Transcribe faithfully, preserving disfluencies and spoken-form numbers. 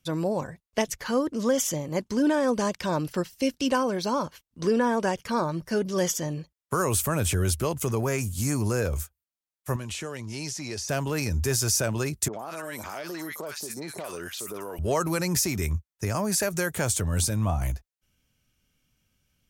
or more. That's code LISTEN at Blue Nile dot com for fifty dollars off. Blue Nile dot com, code LISTEN. Burrow's furniture is built for the way you live. From ensuring easy assembly and disassembly to honoring highly requested new colors for their award-winning seating, they always have their customers in mind.